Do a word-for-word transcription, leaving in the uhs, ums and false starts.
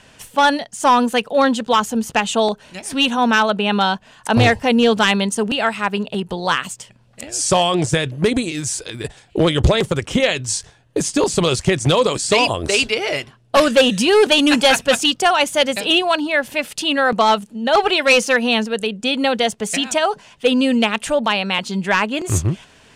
fun songs like Orange Blossom Special, yeah. Sweet Home Alabama, America, oh. Neil Diamond. So we are having a blast. Songs that maybe is, well, you're playing for the kids. It's still some of those kids know those songs. They, they did. Oh, they do? They knew Despacito? I said, is anyone here fifteen or above? Nobody raised their hands, but they did know Despacito. Yeah. They knew Natural by Imagine Dragons. Mm-hmm.